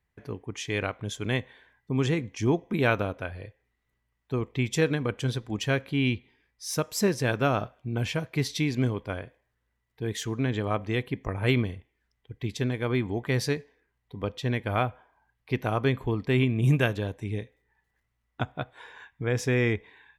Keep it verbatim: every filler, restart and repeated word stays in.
تو کچھ شعر آپ نے سنے تو مجھے ایک جوک بھی یاد آتا ہے. تو ٹیچر نے بچوں سے پوچھا کہ سب سے زیادہ نشہ کس چیز میں ہوتا ہے؟ تو ایک اسٹوڈنٹ نے جواب دیا کہ پڑھائی میں. تو ٹیچر نے کہا بھائی وہ کیسے؟ تو بچے نے کہا کتابیں کھولتے ہی نیند آ جاتی ہے. ویسے